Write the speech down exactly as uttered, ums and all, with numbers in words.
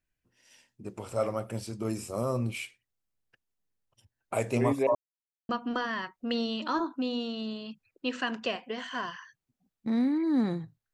Deportaram uma criança de dois anos. Aí tem uma Pois é. foto. มากๆมีอ้อมีมีฟาร์มแกะด้วยค่ะอืม